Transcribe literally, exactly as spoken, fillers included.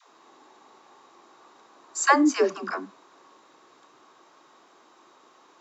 сантехника